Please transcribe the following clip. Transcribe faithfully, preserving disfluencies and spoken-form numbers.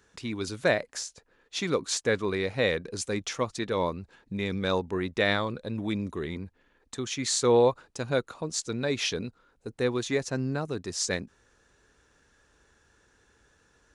He was vexed. She looked steadily ahead as they trotted on near Melbury Down and Wingreen, till she saw, to her consternation, that there was yet another descent.